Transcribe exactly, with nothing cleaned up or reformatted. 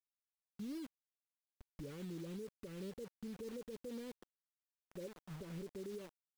या मुलाने पाण्यातच शिंकरलं त्याचं नाक. चल बाहेर पडूया.